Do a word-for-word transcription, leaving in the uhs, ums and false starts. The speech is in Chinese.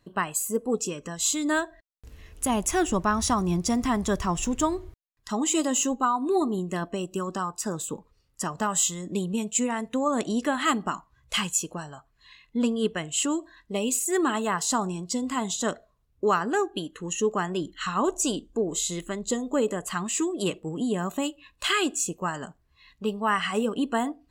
百思不解的是呢，在《厕所帮少年侦探》这套书中，同学的书包莫名的被丢到厕所，找到时里面居然多了一个汉堡，太奇怪了。另一本书《雷斯玛雅少年侦探社》瓦勒比图书馆里好几部十分珍贵的藏书也不翼而飞，太奇怪了。另外还有一本